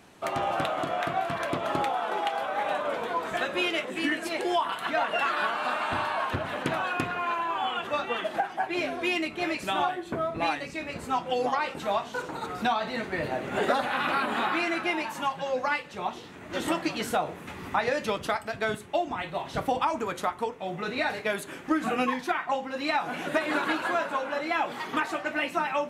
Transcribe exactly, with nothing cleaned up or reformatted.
Beat it, beat it again. Being, being a gimmick's no, not, being a gimmick's not all right, Josh. No, I didn't really. Being a gimmick's not all right, Josh. Just look at yourself. I heard your track that goes, oh my gosh. I thought I'll do a track called Oh Bloody Hell. It goes, Bruce on a new track, oh bloody hell. Betty repeats words, oh bloody hell. Mash up the place like oh.